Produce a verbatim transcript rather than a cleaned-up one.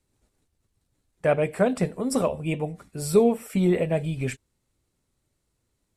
Dabei könnte in unserer Umgebung so viel Energie gespart werden.